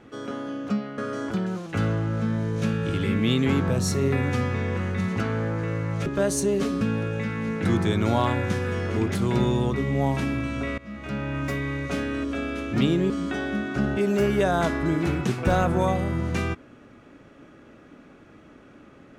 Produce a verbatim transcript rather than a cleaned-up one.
Il est minuit passé, passé, tout est noir autour de moi. Minuit, il n'y a plus de ta voix.